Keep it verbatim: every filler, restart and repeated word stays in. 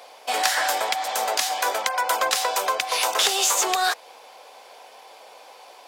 Kiss-moi.